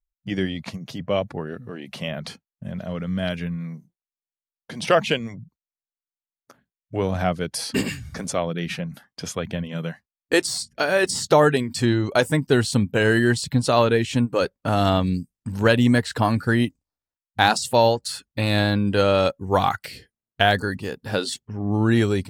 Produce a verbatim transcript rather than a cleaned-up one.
either you can keep up or or you can't. And I would imagine construction will have its consolidation just like any other. It's uh, it's starting to. I think there's some barriers to consolidation, but um, ready mix concrete, asphalt, and uh, rock aggregate has really